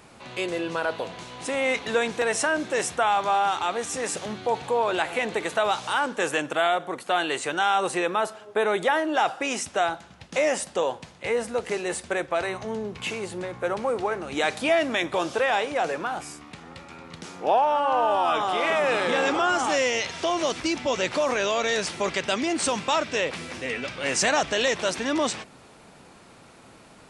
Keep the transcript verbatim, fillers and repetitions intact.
en el maratón. Sí, lo interesante estaba, a veces un poco la gente que estaba antes de entrar porque estaban lesionados y demás, pero ya en la pista, esto es lo que les preparé, un chisme, pero muy bueno. ¿Y a quién me encontré ahí además? ¡Oh! ¿A quién? Y además de todo tipo de corredores, porque también son parte de ser atletas, tenemos